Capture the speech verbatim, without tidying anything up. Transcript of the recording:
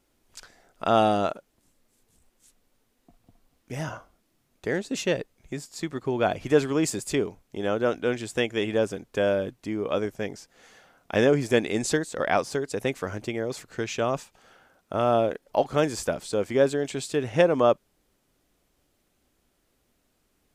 Uh, yeah, Darren's the shit. He's a super cool guy. He does releases too. You know, don't don't just think that he doesn't uh, do other things. I know he's done inserts or outserts, I think, for hunting arrows for Chris Schaff. Uh, all kinds of stuff. So if you guys are interested, hit him up.